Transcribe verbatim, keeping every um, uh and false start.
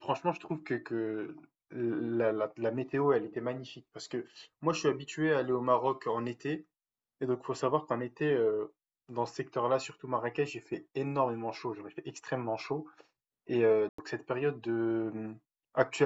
Franchement, je trouve que, que la, la- la météo, elle était magnifique. Parce que moi, je suis habitué à aller au Maroc en été. Et donc, il faut savoir qu'en été, euh, dans ce secteur-là, surtout Marrakech, il fait énormément chaud. Genre, il fait extrêmement chaud. Et euh, donc, cette période de... Actuellement,